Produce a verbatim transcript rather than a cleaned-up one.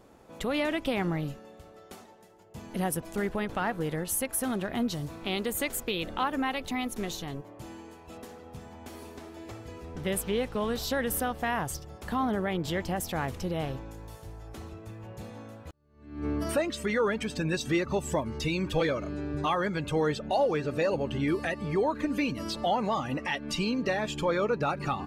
Toyota Camry. It has a three point five liter six-cylinder engine and a six-speed automatic transmission. This vehicle is sure to sell fast. Call and arrange your test drive today. Thanks for your interest in this vehicle from Team Toyota. Our inventory is always available to you at your convenience online at team dash toyota dot com.